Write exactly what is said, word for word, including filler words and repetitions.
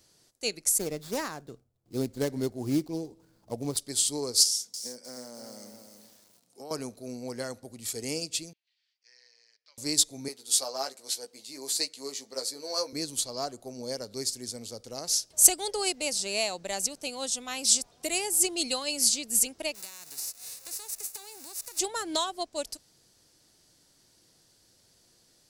Teve que ser adiado. Eu entrego o meu currículo, algumas pessoas é, é, olham com um olhar um pouco diferente, é, talvez com medo do salário que você vai pedir. Eu sei que hoje o Brasil não é o mesmo salário como era dois, três anos atrás. Segundo o I B G E, o Brasil tem hoje mais de treze milhões de desempregados. Pessoas que estão em busca de uma nova oportunidade.